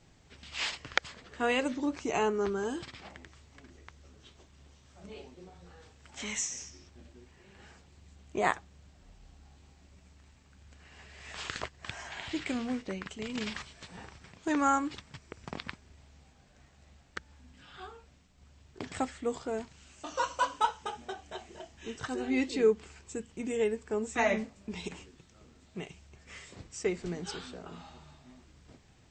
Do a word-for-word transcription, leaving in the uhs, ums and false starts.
Ga jij dat broekje aan dan, hè? Nee, je mag hem aan. Yes. Ja. Ik heb mijn moeder tegen kleding. Hoi, mam. Ik ga vloggen. Het gaat op YouTube, zodat iedereen het kan zien. Nee. Nee. Zeven mensen of zo.